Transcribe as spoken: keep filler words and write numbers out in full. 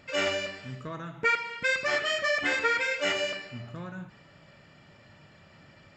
ancora, ancora,